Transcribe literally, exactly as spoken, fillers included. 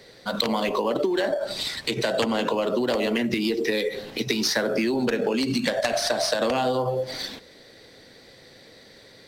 una toma de cobertura. Esta toma de cobertura, obviamente, y este, esta incertidumbre política está exacerbado